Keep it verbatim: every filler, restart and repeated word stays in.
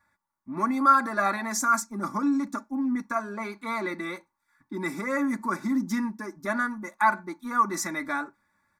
monument de la renaissance ina hollita ummital leyɗele ɗe ina heewi ko hirjinta jananɓe arde ƴeewde Sénégal